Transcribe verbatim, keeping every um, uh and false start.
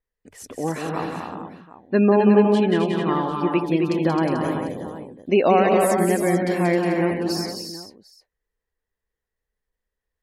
Or how. The moment you know how, you begin to die. The artist never entirely knows.